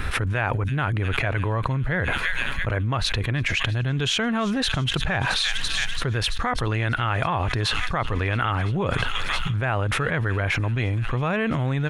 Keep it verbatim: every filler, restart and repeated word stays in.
for that would not give a categorical imperative, but I must take an interest in it and discern how this comes to pass. For this properly an I ought is properly an I would, valid for every rational being, provided only that